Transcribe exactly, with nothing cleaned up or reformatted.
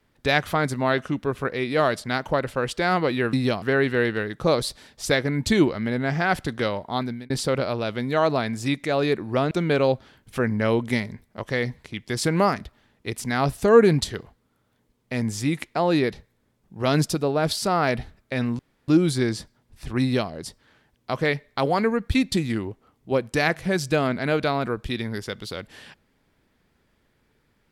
Dak finds Amari Cooper for eight yards. Not quite a first down, but you're young. Very, very, very close. Second and two, a minute and a half to go on the Minnesota eleven-yard line. Zeke Elliott runs the middle for no gain. Okay, keep this in mind. It's now third and two, and Zeke Elliott runs to the left side and loses three yards. Okay, I want to repeat to you what Dak has done. I know Donald repeating this episode.